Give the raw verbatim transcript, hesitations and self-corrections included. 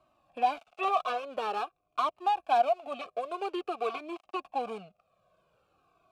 রাষ্ট্রীয় আইন দ্বারা আপনার কারণগুলি অনুমোদিত বলে নিশ্চিত করুন।